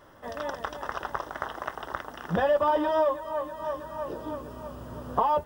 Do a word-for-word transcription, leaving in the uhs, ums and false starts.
मेरे भाइयों, आप